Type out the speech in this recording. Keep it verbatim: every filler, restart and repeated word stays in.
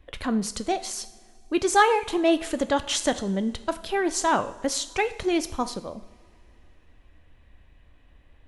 It comes to this. We desire to make for the Dutch settlement of Curaçao as straightly as possible.